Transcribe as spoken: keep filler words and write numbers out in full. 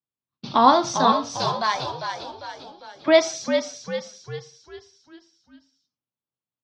All songs by Chris